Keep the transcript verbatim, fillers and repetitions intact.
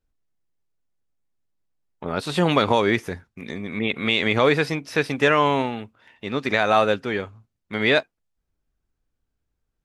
Bueno, eso sí es un buen hobby, ¿viste? Mi, mi, mis hobbies se, sin- se sintieron inútiles al lado del tuyo. Mi vida,